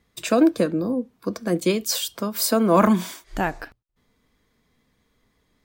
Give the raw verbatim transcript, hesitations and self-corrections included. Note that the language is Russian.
девчонки, ну, буду надеяться, что все норм. Так.